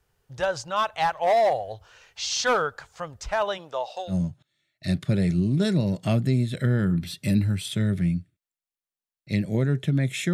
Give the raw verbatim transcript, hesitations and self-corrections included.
does not at all shirk from telling the whole. And put a little of these herbs in her serving in order to make sure